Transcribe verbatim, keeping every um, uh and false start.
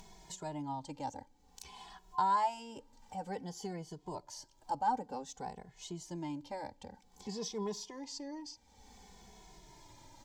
Ghostwriting altogether. I have written a series of books about a ghostwriter. She's the main character. Is this your mystery series?